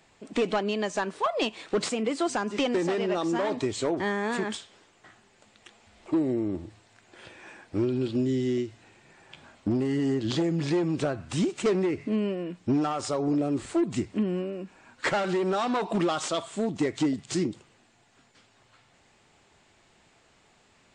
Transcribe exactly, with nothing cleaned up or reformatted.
teto anena zany foany e ohatr'izay indray zao zany tena tenenina aminao de zao tsotra ny ny lemlemindradity ane nazahoana ny fody ka le namako lasa fody akehitriny